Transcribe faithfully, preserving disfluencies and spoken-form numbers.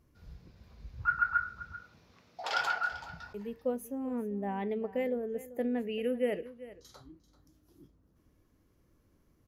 ఇది కోసం దానిమ్మకాయలు వలుస్తున్న వీరు గారు.